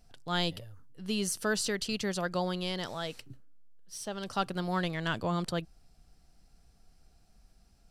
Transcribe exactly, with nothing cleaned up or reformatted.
Like yeah. these first year teachers are going in at like seven o'clock in the morning or not going home till like